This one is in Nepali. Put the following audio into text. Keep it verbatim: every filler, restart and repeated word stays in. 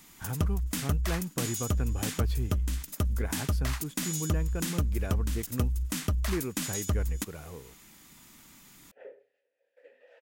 हाम्रो फ्रन्टलाइन परिवर्तन भएपछि ग्राहक सन्तुष्टि मूल्याङ्कनमा गिरावट देख्नु निरुत्साहित गर्ने कुरा हो।